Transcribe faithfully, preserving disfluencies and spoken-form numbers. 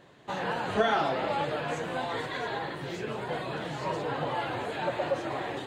Proud.